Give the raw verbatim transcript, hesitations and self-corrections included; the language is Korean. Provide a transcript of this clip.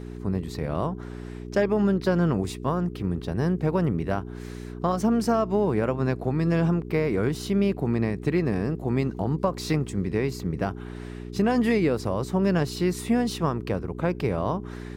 보내주세요. 짧은 문자는 오십 원, 긴 문자는 백 원입니다. 어, 삼, 사 부 여러분의 고민을 함께 열심히 고민해드리는 고민 언박싱 준비되어 있습니다. 지난주에 이어서 송혜나씨, 수연씨와 함께 하도록 할게요.